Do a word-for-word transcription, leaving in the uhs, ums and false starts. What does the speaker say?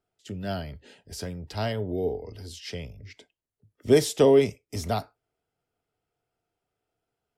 to nine as the entire world has changed. This story is not